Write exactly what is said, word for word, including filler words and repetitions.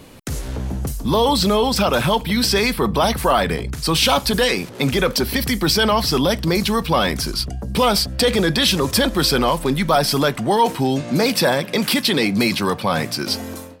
Lowe's knows how to help you save for Black Friday, so shop today and get up to fifty percent off select major appliances. Plus, take an additional ten percent off when you buy select Whirlpool, Maytag, and KitchenAid major appliances.